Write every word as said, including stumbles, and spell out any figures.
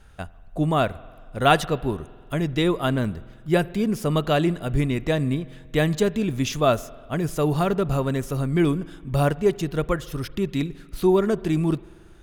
कुमार, राज कपूर आणि देव आनंद या तीन समकालीन अभिनेत्यांनी त्यांच्यातील विश्वास आणि सौहार्द भावनेसह मिळून भारतीय चित्रपटसृष्टीतील सुवर्ण त्रिमूर्ती